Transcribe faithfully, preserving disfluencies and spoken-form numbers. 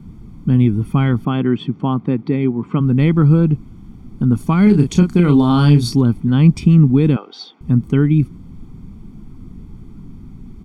Many of the firefighters who fought that day were from the neighborhood, and the fire that took their lives left nineteen widows and thirty